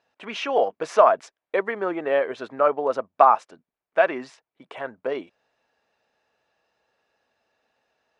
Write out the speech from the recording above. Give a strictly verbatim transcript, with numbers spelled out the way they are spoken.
To be sure, besides, every millionaire is as noble as a bastard. That is, he can be.